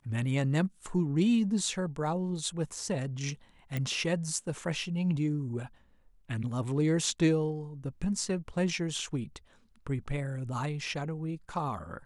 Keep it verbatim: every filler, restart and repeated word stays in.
Many a nymph who wreathes her brows with sedge, and sheds the freshening dew, and lovelier still the pensive pleasures sweet prepare thy shadowy car